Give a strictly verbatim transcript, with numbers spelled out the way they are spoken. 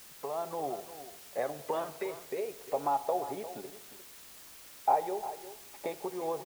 plano, era um plano perfeito para matar o Hitler. Aí eu fiquei curioso,